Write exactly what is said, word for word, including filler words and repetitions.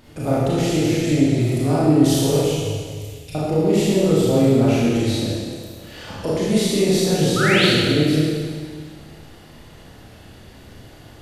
wartości w indywidualnym i społecznym, a pomyślnym rozwoju naszych ojczyzny. Oczywisty jest też związek między